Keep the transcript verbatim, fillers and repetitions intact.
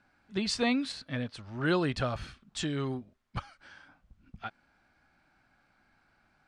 these things, and it's really tough to